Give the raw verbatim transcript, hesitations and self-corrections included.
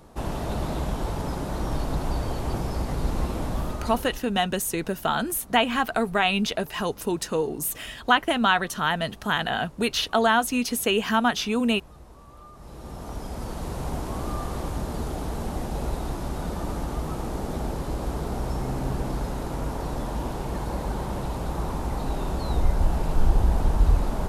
Profit for member super funds, they have a range of helpful tools, like their My Retirement Planner, which allows you to see how much you'll need